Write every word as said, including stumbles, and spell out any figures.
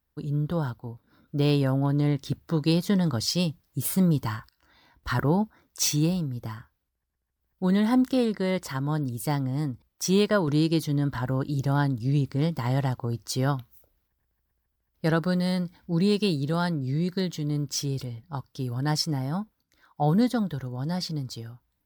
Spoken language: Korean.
인도하고 내 영혼을 기쁘게 해주는 것이 있습니다. 바로 지혜입니다. 오늘 함께 읽을 잠언 이 장은 지혜가 우리에게 주는 바로 이러한 유익을 나열하고 있지요. 여러분은 우리에게 이러한 유익을 주는 지혜를 얻기 원하시나요? 어느 정도로 원하시는지요?